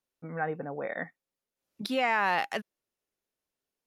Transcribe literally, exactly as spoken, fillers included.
I'm not even aware. Yeah.